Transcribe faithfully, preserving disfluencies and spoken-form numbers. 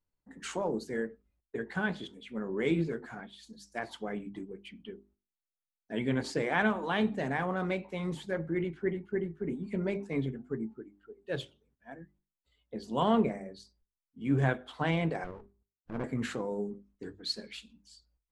controls their, their consciousness. You want to raise their consciousness. That's why you do what you do. Now you're going to say, I don't like that. I want to make things that are pretty, pretty, pretty, pretty. You can make things that are pretty, pretty, pretty. It doesn't really matter. As long as you have planned out how to control their perceptions.